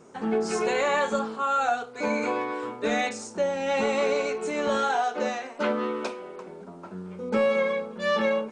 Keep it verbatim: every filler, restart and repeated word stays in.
Just as a heartbeat, they stay till I